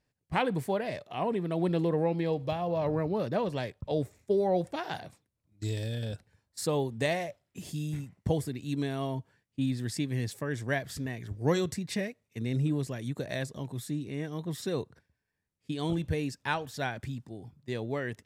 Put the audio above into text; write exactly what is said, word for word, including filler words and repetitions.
Probably before that. I don't even know when the Little Romeo Bow Wow run was. That was like oh four, oh five. Yeah. So that he posted an email. He's receiving his first Rap Snacks royalty check. And then he was like, you could ask Uncle C and Uncle Silk. He only pays outside people their worth